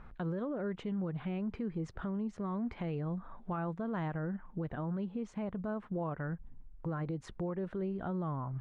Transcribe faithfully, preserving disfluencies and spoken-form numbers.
A little urchin would hang to his pony's long tail, while the latter, with only his head above water, glided sportively along.